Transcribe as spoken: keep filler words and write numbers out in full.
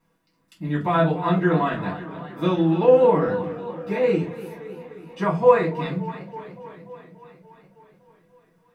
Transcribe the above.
In your Bible, underline that. The Lord gave Jehoiakim